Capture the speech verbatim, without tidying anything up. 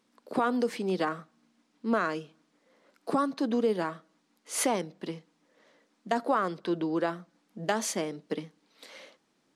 Quando finirà? Mai. Quanto durerà? Sempre. Da quanto dura? Da sempre.